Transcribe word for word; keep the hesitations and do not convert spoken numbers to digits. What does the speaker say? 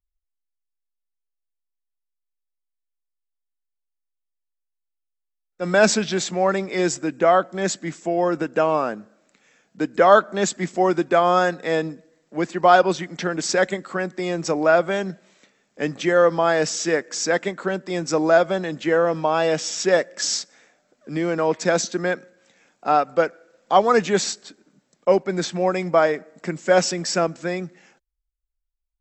The message this morning is the darkness before the dawn. The darkness before the dawn. And with your Bibles, you can turn to Second Corinthians eleven and Jeremiah six. Second Corinthians eleven and Jeremiah six, New and Old Testament. Uh, but I want to just open this morning by confessing something.